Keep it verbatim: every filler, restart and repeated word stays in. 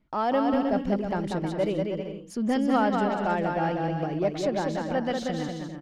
ಆರಂಭಿಕ ಫಲಿತಾಂಶವೆಂದರೆ ಸುಧನ್ವಾರ್ಜುನ ಕಾಳಗ ಎಂಬ ಯಕ್ಷಗಾನ ಪ್ರದರ್ಶನ.